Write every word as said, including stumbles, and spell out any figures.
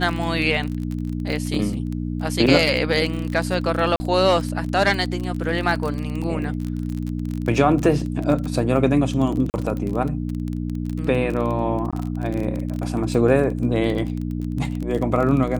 muy bien. Eh, sí, mm. sí. Así que no. en caso de correr los juegos, hasta ahora no he tenido problema con ninguno. Pues yo antes, o sea, yo lo que tengo es un, un portátil, ¿vale? Mm. Pero, eh, o sea, me aseguré de, de comprar uno que